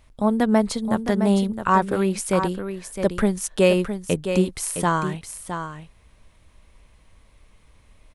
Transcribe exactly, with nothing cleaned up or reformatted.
On the mention On of the, the name of Ivory, the City, Ivory City, the prince gave, the prince a, gave deep a deep sigh.